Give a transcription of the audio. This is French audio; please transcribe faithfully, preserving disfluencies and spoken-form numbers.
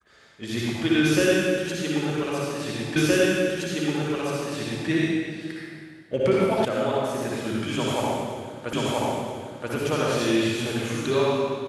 J'ai coupé le sel, tout ce qui est montré par la société, j'ai coupé le sel, tout ce qui est montré par la société, j'ai coupé. On peut croire qu'à moi, c'est d'être le plus en forme. Pas plus en forme. Parce que tu vois, là, j'ai fait du foot dehors.